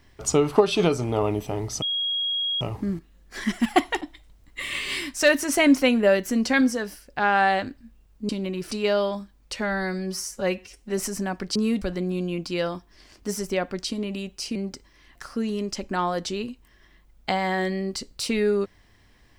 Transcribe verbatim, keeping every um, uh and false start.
So, of course, she doesn't know anything. So, so. Mm. So it's the same thing, though. It's in terms of uh, opportunity deal terms, like this is an opportunity for the new New Deal. This is the opportunity to clean technology and to